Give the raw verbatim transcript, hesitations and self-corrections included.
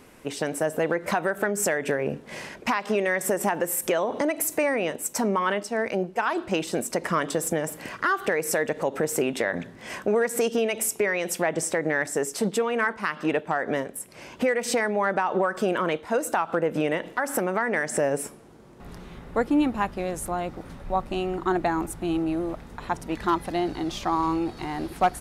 patients as they recover from surgery. PACU nurses have the skill and experience to monitor and guide patients to consciousness after a surgical procedure. We're seeking experienced registered nurses to join our PACU departments. Here to share more about working on a post-operative unit are some of our nurses. Working in PACU is like walking on a balance beam. You have to be confident and strong and flexible